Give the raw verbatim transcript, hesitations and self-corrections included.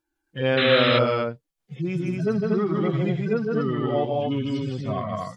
And uh, he's been through, he's been through all through his talks.